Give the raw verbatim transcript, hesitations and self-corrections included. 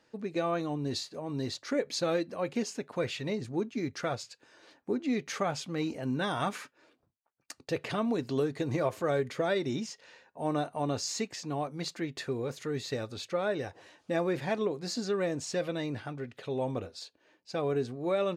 will be going on this on this trip. So I guess the question is, would you trust would you trust me enough to come with Luke and the Off-Road Tradies on a on a six-night mystery tour through South Australia? Now, we've had a look. This is around seventeen hundred kilometres, so it is well and